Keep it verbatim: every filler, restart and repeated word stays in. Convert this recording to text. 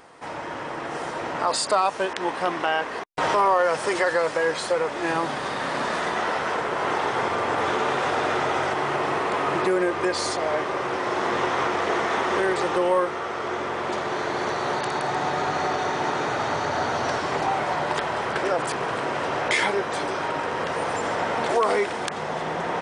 I'll stop it and we'll come back. Alright, I think I got a better setup now. I'm doing it this side. There's the door. Cut it to the right.